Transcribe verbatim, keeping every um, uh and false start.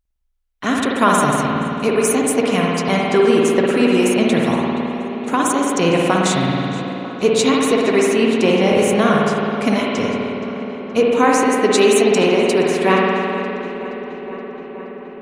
After processing, it resets the count and deletes the previous interval. Process data function. It checks if the received data is not connected. It parses the JSON data to extract